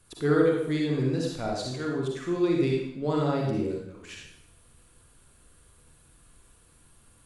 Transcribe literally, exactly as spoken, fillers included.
Spirit of freedom in this passenger was truly the one idea notion.